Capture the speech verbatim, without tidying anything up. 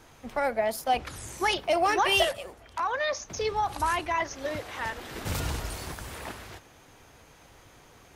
in progress. Like, wait, it won't be. A, I want to see what my guy's loot had.